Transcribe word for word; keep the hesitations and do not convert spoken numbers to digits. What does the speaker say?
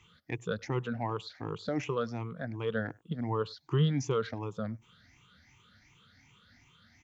It's a Trojan horse for socialism and later, even worse, green socialism.